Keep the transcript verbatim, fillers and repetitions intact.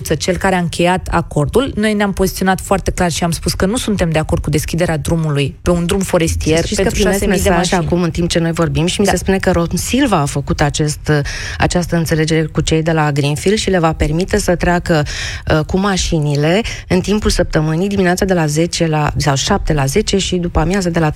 cel care a încheiat acordul. Noi ne-am poziționat foarte clar și am spus că nu suntem de acord cu deschiderea drumului pe un drum forestier pentru șase mii de mașini. Acum, în timp ce noi vorbim, și mi da. se spune că Ron Silva a făcut acest, această înțelegere cu cei de la Greenfield și le va permite să treacă uh, cu mașinile în timpul săptămânii, dimineața de la zece la, sau șapte la zece și după amiază de la